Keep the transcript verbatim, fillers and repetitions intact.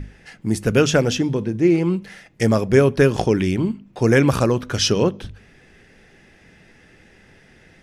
מסתבר שאנשים בודדים הם הרבה יותר חולים, כולל מחלות קשות,